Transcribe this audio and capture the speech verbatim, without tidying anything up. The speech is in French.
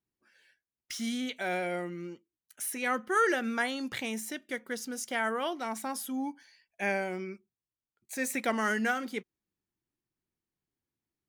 Puis, hem, c'est un peu le même principe que Christmas Carol dans le sens où, hem, tu sais, c'est comme un homme qui est